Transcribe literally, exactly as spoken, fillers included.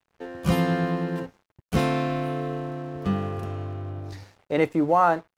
And if you want,